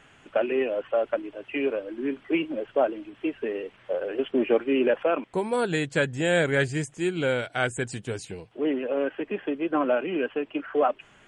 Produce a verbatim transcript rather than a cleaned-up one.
sa candidature, l'huile gris, n'est-ce pas, à l'injustice, et euh, jusqu'aujourd'hui, il est ferme. Comment les Tchadiens réagissent-ils à cette situation? Oui, euh, ce qui se dit dans la rue, c'est qu'il faut